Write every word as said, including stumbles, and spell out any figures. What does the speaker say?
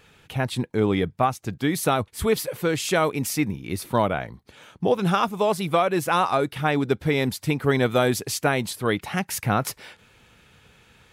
Catch an earlier bus to do so. Swift's first show in Sydney is Friday. More than half of Aussie voters are okay with the P M's tinkering of those stage three tax cuts.